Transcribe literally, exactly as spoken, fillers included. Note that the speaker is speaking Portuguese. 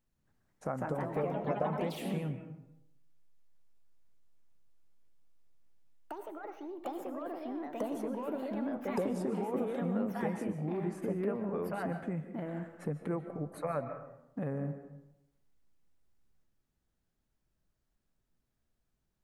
sabe? Então eu quero botar um pente fino. Tem seguro fino, tem seguro fino, tem seguro fino, tem seguro fino, tem seguro, isso aí eu, eu sempre, é. sempre preocupo, sabe? É.